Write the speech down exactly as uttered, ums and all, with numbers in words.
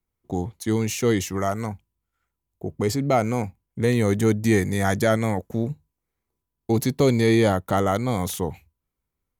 kò tí ó ń ṣọ́ ìṣúra náà. Kò pẹ́ sígbà náà, lẹ́yìn ọjọ́ díẹ̀ ni ajá náà kú. Òtítọ́ ni ẹyẹ àkàlà náà sọ.